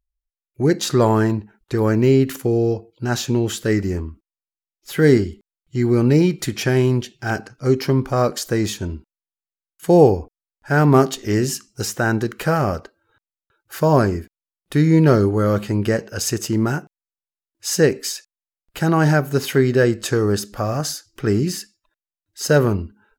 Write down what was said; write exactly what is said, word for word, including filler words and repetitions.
Which line do I need for National Stadium? three. You will need to change at Outram Park Station. four. How much is the standard card? five. Do you know where I can get a city map? six. Can I have the three-day tourist pass, please? seven.